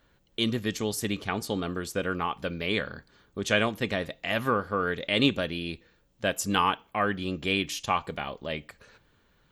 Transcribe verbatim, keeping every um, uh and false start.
individual city council members that are not the mayor, which I don't think I've ever heard anybody that's not already engaged talk about. Like,